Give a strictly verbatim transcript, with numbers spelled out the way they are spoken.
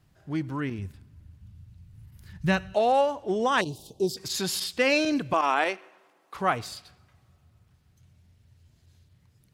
we breathe. That all life is sustained by Christ.